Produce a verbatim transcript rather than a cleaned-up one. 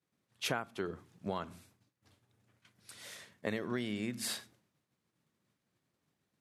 chapter one. And it reads,